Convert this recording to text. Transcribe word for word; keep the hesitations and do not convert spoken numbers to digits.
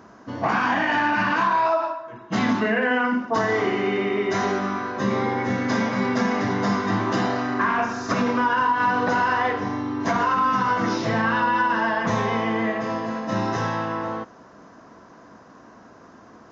Crying out that you've been free. I see my light come shining.